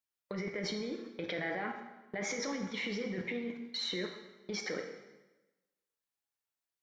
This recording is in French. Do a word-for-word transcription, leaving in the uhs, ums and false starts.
Aux États-Unis et Canada, la saison est diffusée depuis sur History.